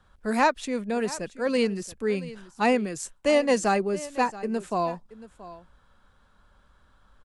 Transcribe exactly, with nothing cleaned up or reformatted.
Perhaps you have noticed that early in the spring, I am as thin as I was fat in the fall.